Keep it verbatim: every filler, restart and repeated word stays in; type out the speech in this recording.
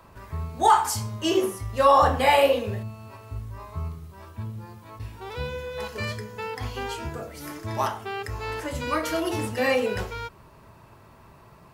What is your name? I hate you. I hate you both. Why? Because you weren't telling me his name.